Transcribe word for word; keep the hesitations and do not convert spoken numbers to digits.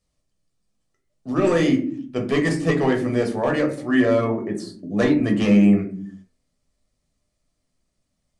really the biggest takeaway from this, we're already up three oh. It's late in the game.